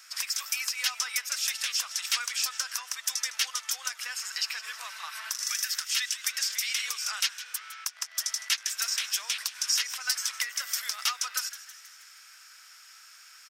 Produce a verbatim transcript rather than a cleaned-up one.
Kriegst du easy, aber jetzt ist Schicht im Schacht. Ich freu mich schon darauf, wie du mir monoton erklärst, dass ich kein Hip-Hop mache. Bei Discord steht, du bietest Videos an. Ist das ein Joke? Safe verlangst du Geld dafür, aber das...